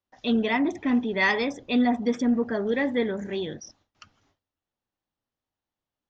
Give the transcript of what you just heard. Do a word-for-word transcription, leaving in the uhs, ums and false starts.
en grandes cantidades en las desembocaduras de los ríos.